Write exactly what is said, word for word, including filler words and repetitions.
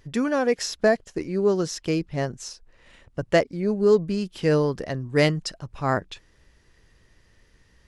Do not expect that you will escape hence, but that you will be killed and rent apart.